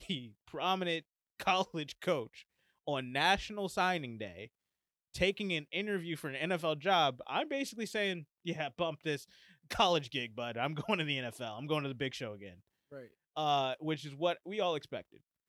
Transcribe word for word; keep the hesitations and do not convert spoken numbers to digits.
a prominent college coach on National Signing Day taking an interview for an N F L job, I'm basically saying, yeah, bump this college gig, bud. I'm going to the N F L. I'm going to the big show again. Right. Uh, which is what we all expected.